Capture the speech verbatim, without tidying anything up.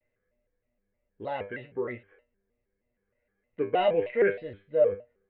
Life is brief. The Bible stresses, though,